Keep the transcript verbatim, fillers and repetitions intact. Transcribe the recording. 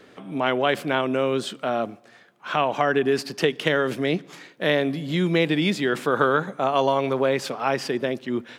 My wife now knows um, how hard it is to take care of me, and you made it easier for her uh, along the way, so I say thank you